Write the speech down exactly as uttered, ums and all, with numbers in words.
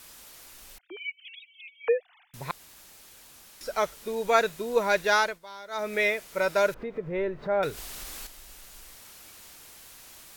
बाईस अक्टूबर दू हजार बारह में प्रदर्शित भेल छल।